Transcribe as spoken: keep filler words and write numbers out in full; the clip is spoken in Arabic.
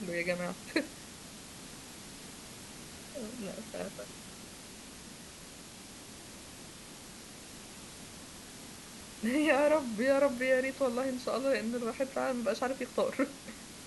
يا جماعة. لا ف... ف... يا رب يا رب يا ريت والله ان شاء الله، لان الواحد فعلا مبقاش عارف يختار.